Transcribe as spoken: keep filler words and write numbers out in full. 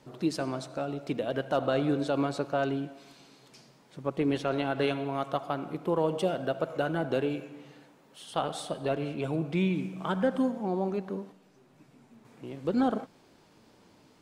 bukti sama sekali, tidak ada tabayun sama sekali. Seperti misalnya ada yang mengatakan itu Roja dapat dana dari dari Yahudi, ada tuh ngomong gitu. Ya, benar.